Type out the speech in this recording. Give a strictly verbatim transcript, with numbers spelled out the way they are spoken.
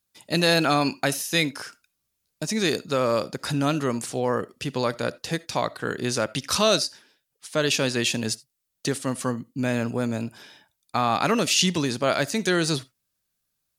And then um, I think I think the, the the conundrum for people like that TikToker is that because fetishization is different for men and women, uh, I don't know if she believes, but I think there is this